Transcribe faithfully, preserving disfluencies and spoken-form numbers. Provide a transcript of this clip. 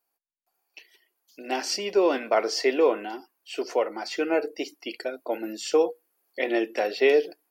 Nacido en Barcelona, su formación artística comenzó en el taller